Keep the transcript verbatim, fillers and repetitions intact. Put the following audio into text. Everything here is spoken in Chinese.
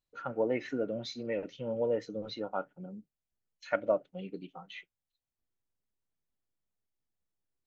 看过类似的东西，没有听闻过类似的东西的话，可能猜不到同一个地方去。